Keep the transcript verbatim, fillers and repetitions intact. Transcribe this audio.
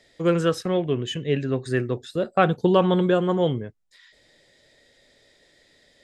organizasyon olduğunu düşün elli dokuz elli dokuzda. Hani kullanmanın bir anlamı olmuyor.